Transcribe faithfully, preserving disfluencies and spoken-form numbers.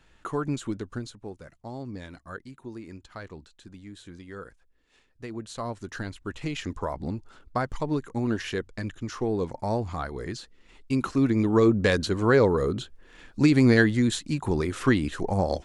In accordance with the principle that all men are equally entitled to the use of the earth, they would solve the transportation problem by public ownership and control of all highways, including the roadbeds of railroads, leaving their use equally free to all.